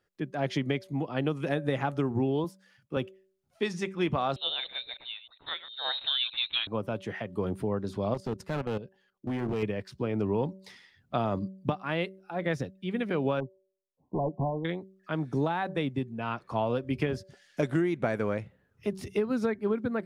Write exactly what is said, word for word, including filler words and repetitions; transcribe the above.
it actually makes. I know that they have the rules, but like physically possible without your head going forward as well. So it's kind of a weird way to explain the rule. Um, but I, like I said, even if it was flight targeting, I'm glad they did not call it because agreed. By the way, it's it was like it would have been like